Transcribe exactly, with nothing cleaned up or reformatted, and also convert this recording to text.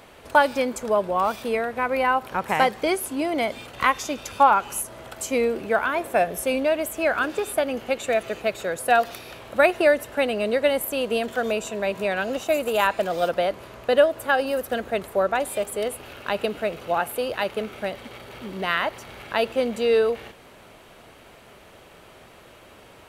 plugged into a wall here, Gabrielle. Okay. But this unit actually talks to your iPhone. So you notice here, I'm just sending picture after picture. So right here it's printing, and you're gonna see the information right here. And I'm gonna show you the app in a little bit, but it'll tell you it's gonna print four by sixes. I can print glossy, I can print matte, I can do